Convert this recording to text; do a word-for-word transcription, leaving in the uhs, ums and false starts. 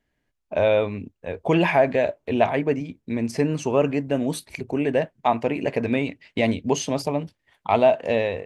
أم، كل حاجه اللعيبه دي من سن صغير جدا وصلت لكل ده عن طريق الاكاديميه. يعني بص مثلا على